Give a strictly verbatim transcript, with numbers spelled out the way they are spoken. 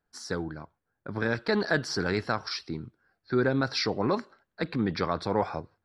Tsawla, bɣiɣ kan ad d-sleɣ i taɣect-im, tura ma tceɣleḍ ad kem-ǧǧeɣ ad truḥeḍ.